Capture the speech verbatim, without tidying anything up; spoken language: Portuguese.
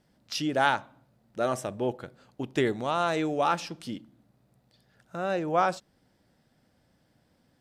tirar da nossa boca o termo, ah, eu acho que. Ah, eu acho